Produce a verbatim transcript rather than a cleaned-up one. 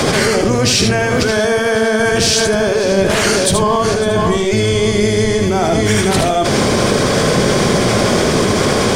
روش نوشته تا ببینم